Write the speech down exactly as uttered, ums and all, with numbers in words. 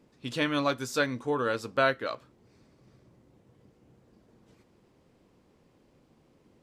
He came in like the second quarter as a backup.